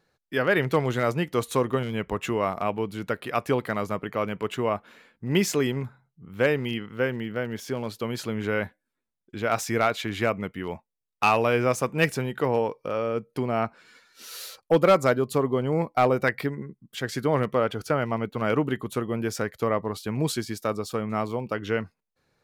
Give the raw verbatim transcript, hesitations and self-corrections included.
Ja verím tomu, že nás nikto z Corgoňu nepočúva, alebo že taký Atilka nás napríklad nepočúva. Myslím, veľmi, veľmi, veľmi silno si to myslím, že, že asi radšej žiadne pivo. Ale zasa nechcem nikoho uh, tu na odradzať od Corgoňu, ale tak však si tu môžeme povedať, čo chceme. Máme tu aj rubriku Corgoň desať, ktorá proste musí si stať za svojím názvom, takže